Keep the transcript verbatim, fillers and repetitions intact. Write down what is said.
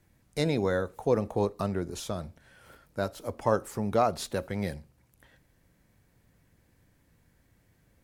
anywhere, quote unquote, under the sun. That's apart from God stepping in.